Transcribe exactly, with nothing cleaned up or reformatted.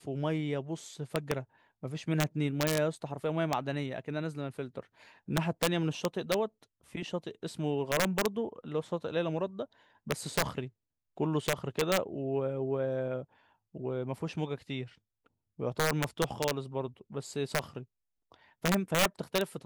وميه بص فجره، مفيش منها اتنين. ميه يا اسطى حرفيا ميه معدنيه اكنها نازله من الفلتر. الناحيه التانية من الشاطئ دوت في شاطئ اسمه غرام برضو، اللي هو شاطئ ليلى مراد ده، بس صخري، كله صخر كده و... و... وما فيهوش موجه كتير، يعتبر مفتوح خالص برضو بس صخري. فاهم؟ فهي بتختلف في